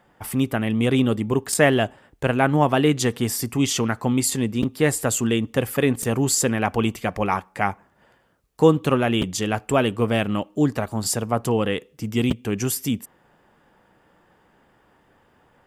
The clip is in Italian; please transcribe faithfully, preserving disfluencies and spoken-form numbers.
finita nel mirino di Bruxelles per la nuova legge che istituisce una commissione di inchiesta sulle interferenze russe nella politica polacca. Contro la legge l'attuale governo ultraconservatore di diritto e giustizia